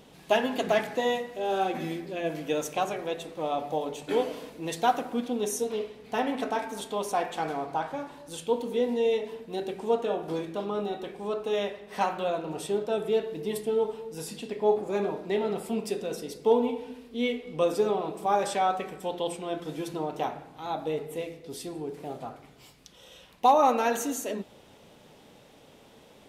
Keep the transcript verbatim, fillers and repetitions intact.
Тайминг атаките ги, ви ги разказах вече а, повечето. Нещата, които не са... Тайминг атаките, защо е сайд чанел атака? Защото вие не, не атакувате алгоритъма, не атакувате хардуера на машината, вие единствено засичате колко време отнема на функцията да се изпълни и базирано на това решавате какво точно е продюснала тя. А, Б, С, като символ и така нататък. Power Analysis е